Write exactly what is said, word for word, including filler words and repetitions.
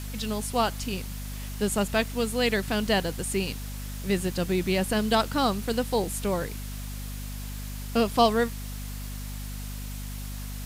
regional SWAT team. The suspect was later found dead at the scene. Visit W B S M dot com for the full story. Uh, Fall River